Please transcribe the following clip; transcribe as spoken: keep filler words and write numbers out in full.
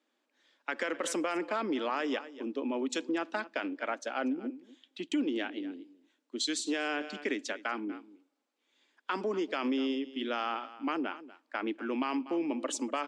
agar persembahan kami layak untuk mewujud nyatakan kerajaan-Mu di dunia ini, khususnya di gereja kami. Ampuni kami bila mana kami belum mampu mempersembahkan